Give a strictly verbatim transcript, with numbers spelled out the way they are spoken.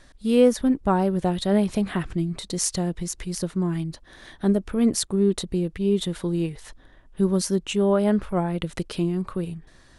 Years went by without anything happening to disturb his peace of mind, and the prince grew to be a beautiful youth, who was the joy and pride of the king and queen.